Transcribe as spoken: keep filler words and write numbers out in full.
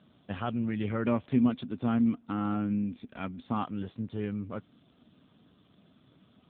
I hadn't really heard of too much at the time, and I sat and listened to him.